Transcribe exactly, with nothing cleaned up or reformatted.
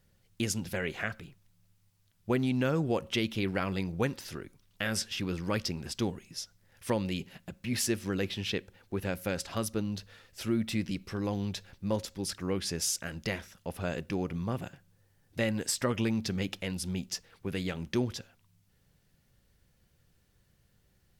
isn't very happy. When you know what J K Rowling went through as she was writing the stories, from the abusive relationship with her first husband through to the prolonged multiple sclerosis and death of her adored mother, then struggling to make ends meet with a young daughter.